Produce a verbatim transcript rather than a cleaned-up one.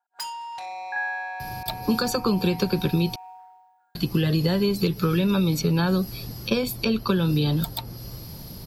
Un caso concreto que permite particularidades del problema mencionado es el colombiano.